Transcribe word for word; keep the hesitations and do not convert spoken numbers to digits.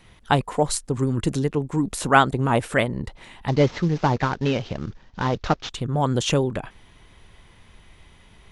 I crossed the room to the little group surrounding my friend, and as soon as I got near him, I touched him on the shoulder.